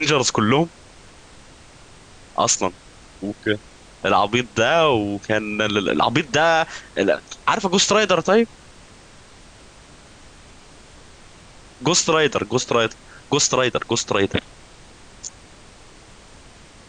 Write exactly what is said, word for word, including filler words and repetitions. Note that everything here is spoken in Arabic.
الرينجرز كلهم اصلا. اوكي. العبيط ده، وكان ال- العبيط ده ال- عارفه جوست رايدر؟ طيب، جوست رايدر جوست رايدر جوست رايدر جوست رايدر